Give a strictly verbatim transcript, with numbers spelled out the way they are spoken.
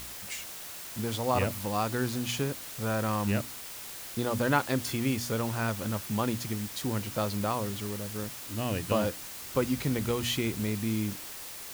There's a lot yep. of vloggers and shit that, um, yep. you know, they're not M T V, so they don't have enough money to give you two hundred thousand dollars or whatever. No, they don't. But, but you can negotiate maybe